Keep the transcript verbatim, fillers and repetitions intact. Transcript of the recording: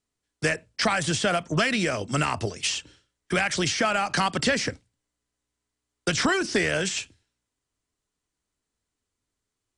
that tries to set up radio monopolies to actually shut out competition. The truth is,